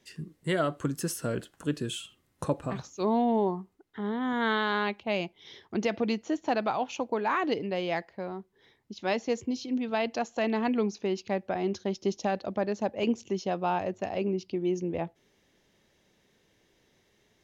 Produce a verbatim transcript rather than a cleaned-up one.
Ja, Polizist halt, britisch. Copper. Ach so. Ah, okay. Und der Polizist hat aber auch Schokolade in der Jacke. Ich weiß jetzt nicht, inwieweit das seine Handlungsfähigkeit beeinträchtigt hat, ob er deshalb ängstlicher war, als er eigentlich gewesen wäre.